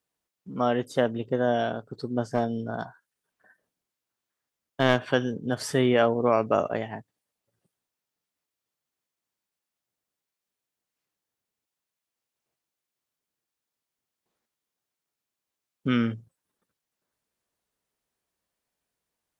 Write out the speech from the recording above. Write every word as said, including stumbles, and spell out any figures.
ما قريتش قبل كده كتب مثلا آه، في نفسية أو رعب أو أي حاجة. مم.